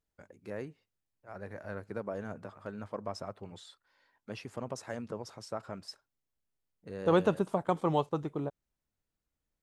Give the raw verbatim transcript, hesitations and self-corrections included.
جاي على على كده بقينا دخ- خلينا في اربع ساعات ونص. ماشي، فانا بصحى امتى؟ بصحى الساعه خمسة. طب انت آه، بتدفع كام في المواصلات دي كلها؟